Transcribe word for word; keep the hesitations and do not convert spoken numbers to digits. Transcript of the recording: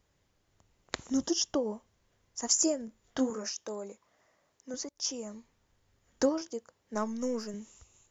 ну ты что совсем дура что ли ну зачем дождик нам нужен